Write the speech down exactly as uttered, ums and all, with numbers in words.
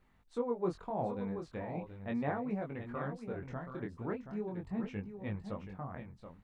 So it was called so in its day, and now we have an occurrence that attracted a great deal of attention in its own time.